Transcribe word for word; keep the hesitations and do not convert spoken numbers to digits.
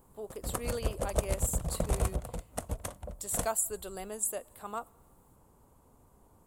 book. It's really, I guess, to discuss the dilemmas that come up